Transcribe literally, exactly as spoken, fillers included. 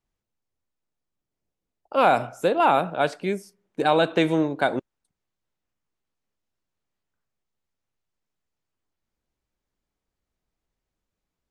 Ah, sei lá. Acho que ela teve um, ca- um-